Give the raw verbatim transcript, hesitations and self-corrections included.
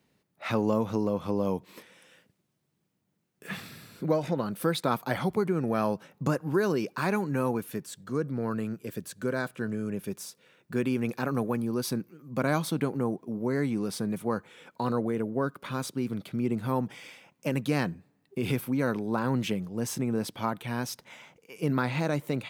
Hello, hello, hello. Well, hold on. First off, I hope we're doing well, but really, I don't know if it's good morning, if it's good afternoon, if it's good evening. I don't know when you listen, but I also don't know where you listen, if we're on our way to work, possibly even commuting home. And again, if we are lounging, listening to this podcast, in my head, I think